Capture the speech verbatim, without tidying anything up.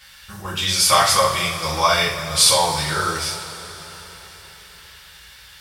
where Jesus talks about being the light and the salt of the earth.